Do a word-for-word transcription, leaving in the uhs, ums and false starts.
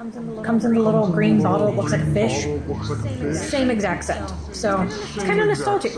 Comes in the little, comes in the little green bottle. It looks like a fish. Same exact scent. So it's kind of nostalgic.